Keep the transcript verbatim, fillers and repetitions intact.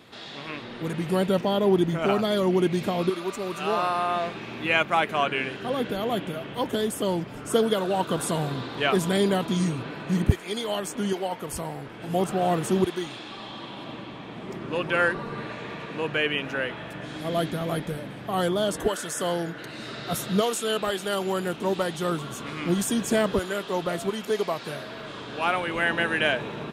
Mm-hmm. Would it be Grand Theft Auto? Would it be Fortnite? Or would it be Call of Duty? Which one would you want? Uh, yeah, probably Call of Duty. I like that. I like that. Okay, so say we got a walk-up song. Yeah. It's named after you. You can pick any artist to do your walk-up song, or multiple artists. Who would it be? Lil Durk, Lil Baby, and Drake. I like that. I like that. All right, last question. So I noticed that everybody's now wearing their throwback jerseys. Mm-hmm. When you see Tampa in their throwbacks, what do you think about that? Why don't we wear them every day?